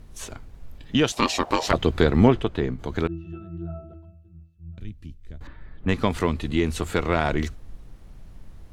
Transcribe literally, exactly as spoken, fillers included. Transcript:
Io stesso ho pensato per molto tempo che la decisione di Lauda ripicca nei confronti di Enzo Ferrari, il